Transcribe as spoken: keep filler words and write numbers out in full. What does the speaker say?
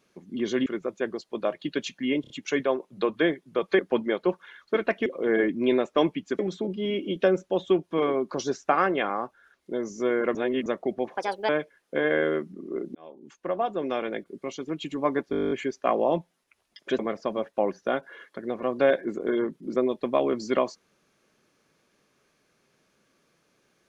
jeżeli cyfryzacja gospodarki, to ci klienci przejdą do, do tych podmiotów, które takie nie nastąpi cyfrowe usługi i ten sposób korzystania z rodzaju zakupów chociażby no, wprowadzą na rynek. Proszę zwrócić uwagę, co się stało. Komersowe w Polsce tak naprawdę zanotowały wzrost